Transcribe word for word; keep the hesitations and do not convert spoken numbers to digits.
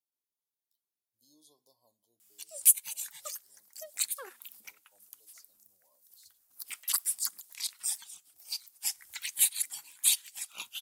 Views of the Hundred Days reform have grown increasingly more complex and nuanced.